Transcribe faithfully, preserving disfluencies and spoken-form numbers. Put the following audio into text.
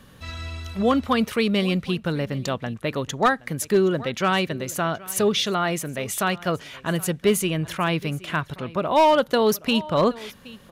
one point three million people live in Dublin. They go to work and school and they drive and they so- socialise and they cycle, and it's a busy and thriving capital. But all of those people